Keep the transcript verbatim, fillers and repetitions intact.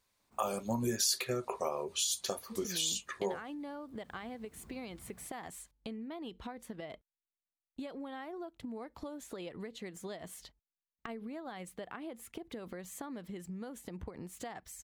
I am only a scarecrow stuffed with straw. And I know that I have experienced success in many parts of it. Yet when I looked more closely at Richard's list, I realized that I had skipped over some of his most important steps.